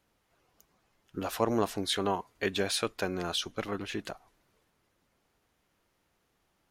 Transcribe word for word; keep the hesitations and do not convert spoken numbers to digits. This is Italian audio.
La formula funzionò e Jesse ottenne la supervelocità.